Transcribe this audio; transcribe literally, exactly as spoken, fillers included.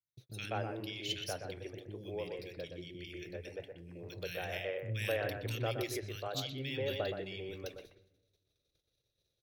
قانون کی اشاعت کی محدود وہ امریکہ کی بے حد محدود بتایا ہے۔ بیان کے مطابق اس بات چیت میں بائیڈن نے